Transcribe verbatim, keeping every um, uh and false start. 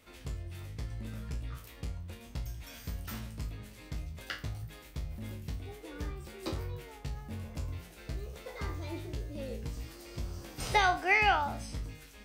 So girls,